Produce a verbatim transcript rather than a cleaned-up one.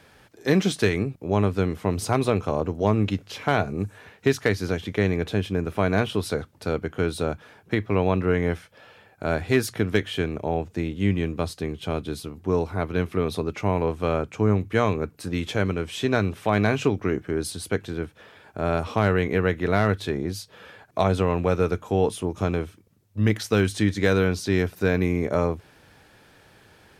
Interesting, one of them from Samsung Card, Won Gi-chan, his case is actually gaining attention in the financial sector because uh, people are wondering if uh, his conviction of the union busting charges will have an influence on the trial of uh, Cho Yong-byung, the chairman of Shinhan Financial Group, who is suspected of uh, hiring irregularities. Eyes are on whether the courts will kind of mix those two together and see if any of